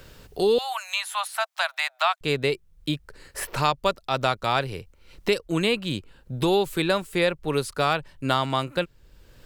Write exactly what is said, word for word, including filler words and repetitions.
ओह् उन्नी सौ स्हत्तर दे द्हाके दे इक स्थापत अदाकार हे ते उ'नें गी दो फिल्मफेयर पुरस्कार नामांकन